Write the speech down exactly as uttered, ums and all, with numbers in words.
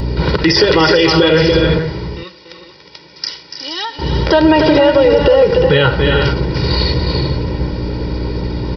These fit my face better. Yeah. Doesn't make your head look big. Yeah, yeah.